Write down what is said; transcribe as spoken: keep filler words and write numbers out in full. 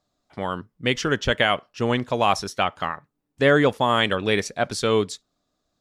make sure to check out join colossus dot com. There you'll find our latest episodes,